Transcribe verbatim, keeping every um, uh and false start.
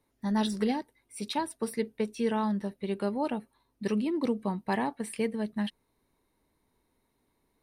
На наш взгляд, сейчас, после пяти раундов переговоров, другим группам пора последовать нашему примеру.